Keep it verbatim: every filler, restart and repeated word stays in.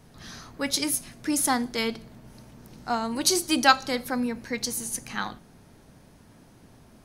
which is presented, um, which is deducted from your purchases account.